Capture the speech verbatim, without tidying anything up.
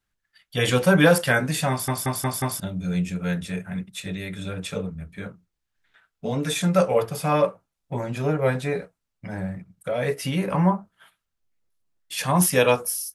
Ya Jota biraz kendi şanslı bir oyuncu bence. Hani içeriye güzel çalım yapıyor. Onun dışında orta saha oyuncuları bence e, gayet iyi ama şans yarat